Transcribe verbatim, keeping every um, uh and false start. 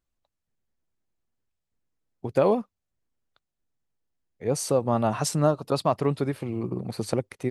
اوتاوا. يس، ما انا حاسس ان انا كنت بسمع تورونتو دي في المسلسلات كتير.